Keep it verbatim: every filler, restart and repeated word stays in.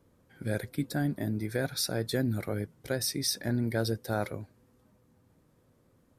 Verkitajn en diversaj ĝenroj presis en gazetaro.